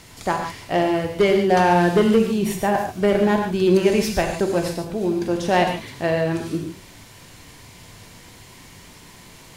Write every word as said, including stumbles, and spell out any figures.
Eh, del, del leghista Bernardini rispetto a questo appunto, cioè eh,